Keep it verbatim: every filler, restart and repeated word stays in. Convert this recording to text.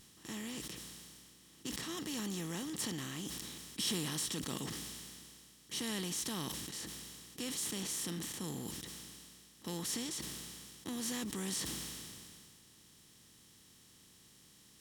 Eric, you can't be on your own tonight. She has to go. Shirley stops, gives this some thought. Horses or zebras?